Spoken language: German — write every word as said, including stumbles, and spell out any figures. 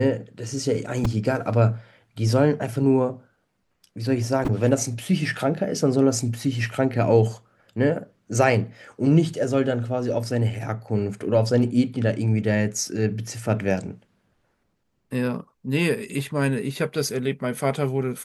ne, das ist ja eigentlich egal, aber die sollen einfach nur, wie soll ich sagen, wenn das ein psychisch Kranker ist, dann soll das ein psychisch Kranker auch, ne, sein. Und nicht, er soll dann quasi auf seine Herkunft oder auf seine Ethnie da irgendwie da jetzt äh, beziffert werden. Ja, nee, ich meine, ich habe das erlebt. Mein Vater wurde